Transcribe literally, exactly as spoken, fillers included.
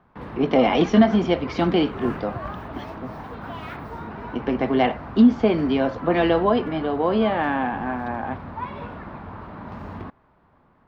¿Viste? Ahí es una ciencia ficción que disfruto. Espectacular. Incendios. Bueno, lo voy, me lo voy a... a